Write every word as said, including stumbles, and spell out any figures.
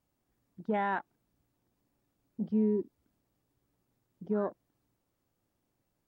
ぎゃーぎゅーぎょ